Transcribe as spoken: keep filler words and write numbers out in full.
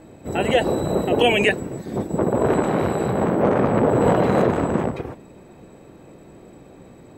Hadi gel. Abdurrahman gel.